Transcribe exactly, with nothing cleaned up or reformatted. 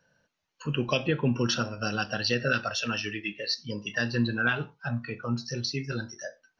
Fotocòpia compulsada de la targeta de persones jurídiques i entitats en general en què conste el C I F de l'entitat.